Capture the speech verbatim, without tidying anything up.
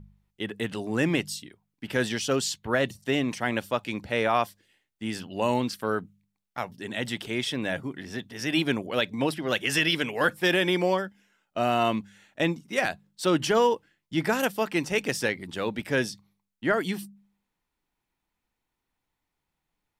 It it limits you because you're so spread thin trying to fucking pay off these loans for uh, an education that who is it is it even like most people are like, is it even worth it anymore? Um, and yeah, so Joe, you gotta fucking take a second, Joe, because you're you've